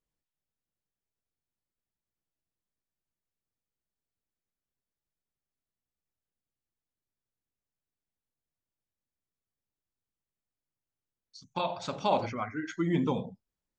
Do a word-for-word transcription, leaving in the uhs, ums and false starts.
support support 是吧？是是不是运动？